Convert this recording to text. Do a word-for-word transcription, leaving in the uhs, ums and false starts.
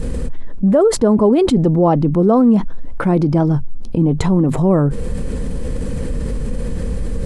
"Those don't go into the Bois de Boulogne," cried Adela, in a tone of horror.